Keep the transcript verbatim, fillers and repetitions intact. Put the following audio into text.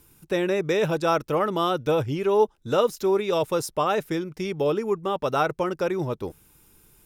તેણે બે હજાર ત્રણમાં the hero love story of a spy ફિલ્મથી બોલિવૂડમાં પદાર્પણ કર્યું હતું.